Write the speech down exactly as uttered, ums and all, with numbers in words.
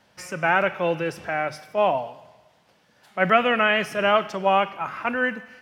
sabbatical this past fall. My brother and I set out to walk one hundred